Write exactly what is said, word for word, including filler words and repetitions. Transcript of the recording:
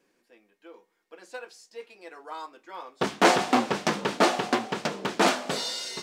thing to do. But instead of sticking it around the drums,